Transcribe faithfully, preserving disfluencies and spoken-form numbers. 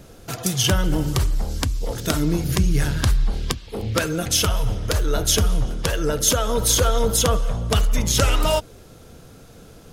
Partigiano, portami via. Oh bella ciao, bella ciao, bella ciao, ciao, ciao. Partigiano.